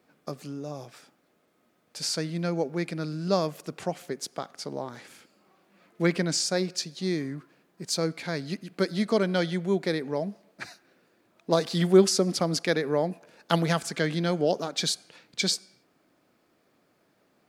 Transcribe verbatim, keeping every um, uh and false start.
of love. To say, you know what, we're going to love the prophets back to life. We're going to say to you, it's okay. You, but you've got to know you will get it wrong. Like you will sometimes get it wrong. And we have to go, you know what, that just, just